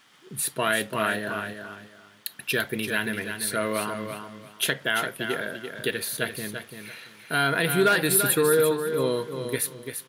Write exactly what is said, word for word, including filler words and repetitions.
inspired by uh, Japanese, Japanese anime. anime. So, um, so um, check that out check if you get a, get a second. second. Um, and if you um, like this tutorial, tutorial or, or, or guess, guess